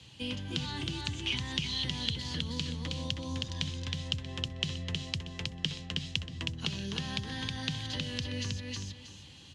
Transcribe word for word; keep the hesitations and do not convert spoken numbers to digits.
Our laughter